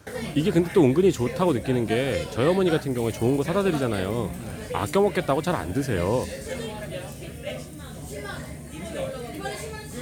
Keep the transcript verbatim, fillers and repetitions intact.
이게 근데 또 은근히 좋다고 느끼는 게 저희 어머니 같은 경우에 좋은 거 사다 드리잖아요. 아껴 먹겠다고 잘 안 드세요.